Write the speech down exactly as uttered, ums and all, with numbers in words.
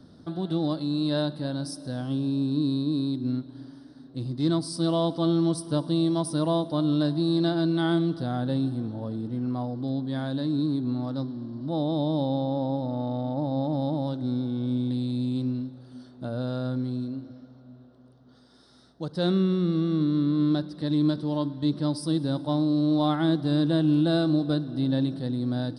نعبد وإياك نستعين اهدنا الصراط المستقيم صراط الذين أنعمت عليهم غير المغضوب عليهم ولا الضالين آمين. وتمت كلمة ربك صدقا وعدلا لا مبدل لكلماته